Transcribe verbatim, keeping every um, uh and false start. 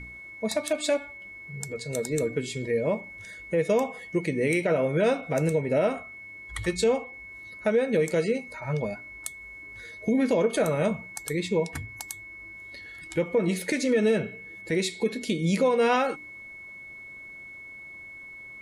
어, 샵샵샵 마찬가지 넓혀주시면 돼요. 그래서 이렇게 네 개가 나오면 맞는 겁니다. 됐죠? 하면 여기까지 다 한 거야. 고급에서 어렵지 않아요. 되게 쉬워. 몇 번 익숙해지면은 되게 쉽고, 특히 이거나